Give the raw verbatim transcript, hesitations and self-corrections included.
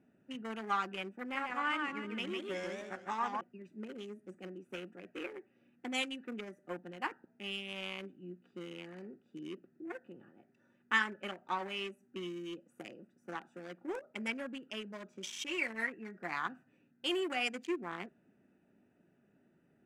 we go to log in from now on, your mazes, all your maze is going to be saved right there. And then you can just open it up and you can keep working on it. Um, it'll always be saved. So that's really cool. And then you'll be able to share your graph any way that you want.